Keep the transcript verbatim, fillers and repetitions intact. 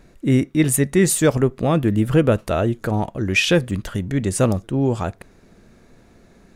et ils étaient sur le point de livrer bataille quand le chef d'une tribu des alentours a